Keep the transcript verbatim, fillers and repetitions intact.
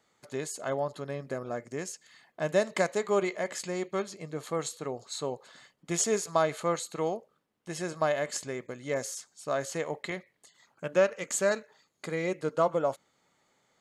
this. I want to name them like this. And then category X labels in the first row. So this is my first row. This is my X label. Yes. So I say okay. And then Excel create the double of